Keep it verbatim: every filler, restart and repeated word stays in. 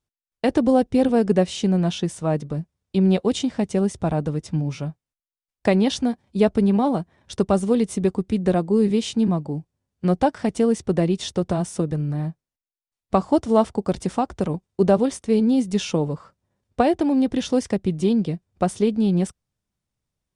Это была первая годовщина нашей свадьбы, и мне очень хотелось порадовать мужа. Конечно, я понимала, что позволить себе купить дорогую вещь не могу, но так хотелось подарить что-то особенное. Поход в лавку к артефактору – удовольствие не из дешевых, поэтому мне пришлось копить деньги последние несколько